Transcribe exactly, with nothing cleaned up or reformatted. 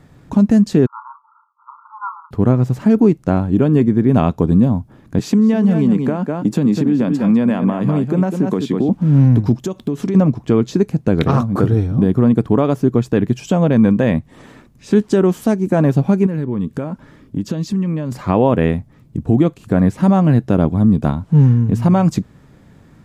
컨텐츠에 돌아가서 살고 있다 이런 얘기들이 나왔거든요. 그러니까 십 년형이니까 이천이십일 년 작년에 아마 형이 끝났을 것이고 음. 또 국적도 수리남 국적을 취득했다 그래요. 아, 그러니까, 그래요? 네, 그러니까 돌아갔을 것이다 이렇게 추정을 했는데 실제로 수사기관에서 확인을 해보니까 이천십육 년 사월에 복역기간에 사망을 했다라고 합니다. 음. 사망 직